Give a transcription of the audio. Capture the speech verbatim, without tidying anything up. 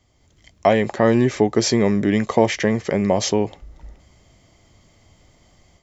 I am currently focusing on building core strength and muscle